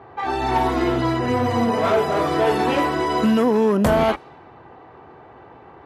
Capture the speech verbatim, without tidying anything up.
నువ్వు నా